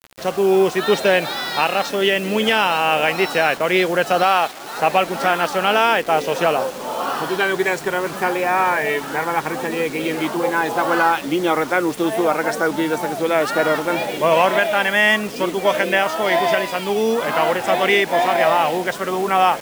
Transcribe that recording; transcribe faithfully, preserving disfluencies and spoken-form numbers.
Txatu zituzten arrazoien muina gainditzea, eta hori guretzat da zapalkuntza nazionala eta soziala. Kontutan edukita ezker abertzalea, behar bada jarritzaile gehien dituena, ez dagoela linea horretan, uste duzu arrakasta eduki dezakezuela ezker horretan? Gaur bertan hemen sortuko jende asko ikusi ahal izan dugu, eta guretzat hori pozgarria da. Guk espero duguna da